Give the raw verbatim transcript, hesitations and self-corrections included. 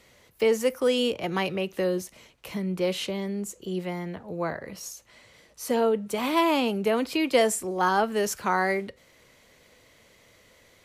physically, it might make those conditions even worse. So dang, don't you just love this card?